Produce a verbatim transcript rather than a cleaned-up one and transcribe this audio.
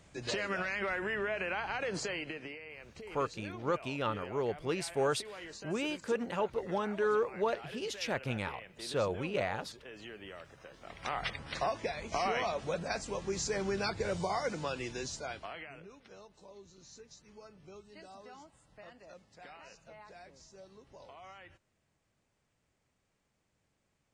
Chairman Rango, I reread it. I, I didn't say he did the A M T. Quirky rookie on a rural police force. We couldn't help but wonder what he's checking out. So we asked. As you're the architect. All right. Okay, sure. Right. Well, that's what we say. We're not going to borrow the money this time. I got it. The new bill closes sixty-one billion dollars Just don't spend of, it. of tax, of tax uh, loophole. All right.